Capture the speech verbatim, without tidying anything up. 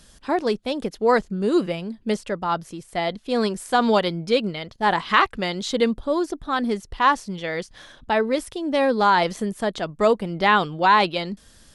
"Hardly think it's worth moving," Mister Bobbsey said, feeling somewhat indignant that a hackman should impose upon his passengers by risking their lives in such a broken-down wagon.